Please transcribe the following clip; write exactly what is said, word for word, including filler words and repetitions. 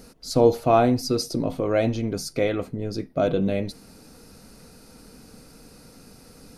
solfaing system of arranging the scale of music by the names